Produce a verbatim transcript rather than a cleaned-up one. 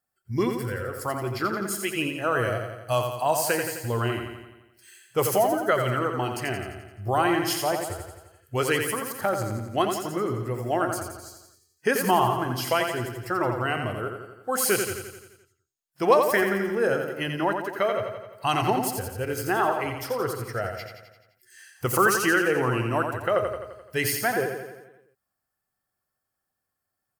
moved there from the German-speaking area of Alsace-Lorraine. The former governor of Montana, Brian Schweitzer, was a first cousin once removed of Lawrence's. His mom and Schweitzer's paternal grandmother were sisters. The Well family lived in North Dakota on a homestead that is now a tourist attraction. The first year they were in North Dakota, they spent it